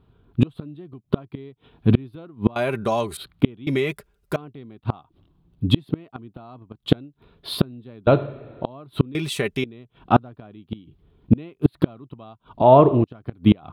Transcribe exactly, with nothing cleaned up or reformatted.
جو سنجے گپتا کے reservoir dogs کے ریمیک کانٹے میں تھا، جس میں امیتابھ بچن، سنجے دت اور سنیل شیٹی نے اداکاری کی، نے اس کا رتبہ اور اونچا کر دیا۔